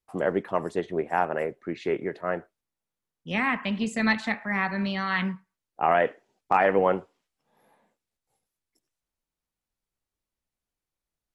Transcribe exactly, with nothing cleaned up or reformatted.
from every conversation we have, and I appreciate your time. Yeah, thank you so much, Chuck, for having me on. All right. Bye, everyone.